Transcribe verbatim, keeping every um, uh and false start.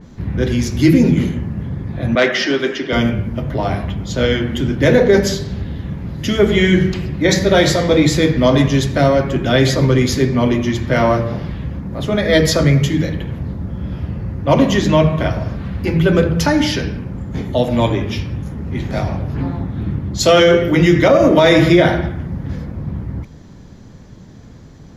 that he's giving you and make sure that you go and apply it. So to the delegates, two of you, yesterday somebody said knowledge is power, today somebody said knowledge is power. I just want to add something to that. Knowledge is not power. Implementation of knowledge is power. So when you go away here